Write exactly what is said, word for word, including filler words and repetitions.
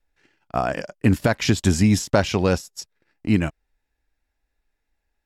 uh, infectious disease specialists, you know,